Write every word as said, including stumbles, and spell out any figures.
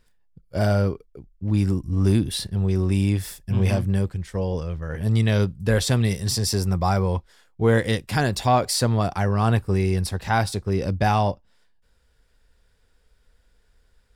uh, we lose and we leave and mm-hmm. we have no control over. And, you know, there are so many instances in the Bible where it kind of talks somewhat ironically and sarcastically about